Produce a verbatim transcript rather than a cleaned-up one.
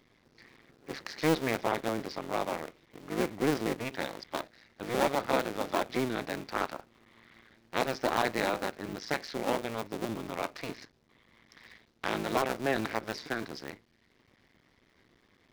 Excuse me if I go into some rather gri- grisly details, but have you ever heard of a vagina dentata? That is the idea that in the sexual organ of the woman there are teeth. And a lot of men have this fantasy.